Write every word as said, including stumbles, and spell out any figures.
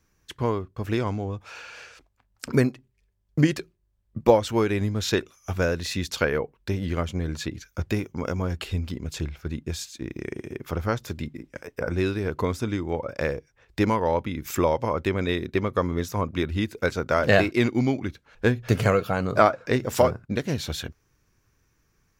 på, på flere områder. Men mit buzzword inde i mig selv har været de sidste tre år, det er irrationalitet. Og det må, må jeg kendegive mig til, fordi jeg, for det første, fordi jeg har levet det her kunstnerliv, hvor at det, man går op i, flopper, og det, man, det, man gør med venstre hånd, bliver et hit. Altså, der er, ja. det er en umuligt. Ikke? Det kan du ikke regne ud. Ja, ikke? Og folk, ja. der kan jeg så selv.